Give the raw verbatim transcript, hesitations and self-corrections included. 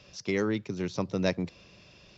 scary because there's something that can